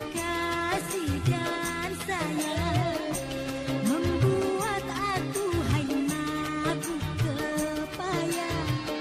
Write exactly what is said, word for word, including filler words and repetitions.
Kasihkan saya membuat aku hanya mabuk kepayang.